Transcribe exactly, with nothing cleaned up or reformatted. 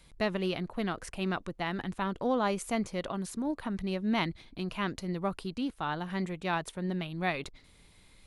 Beverly and Quinnox came up with them and found all eyes centered on a small company of men encamped in the rocky defile a hundred yards from the main road.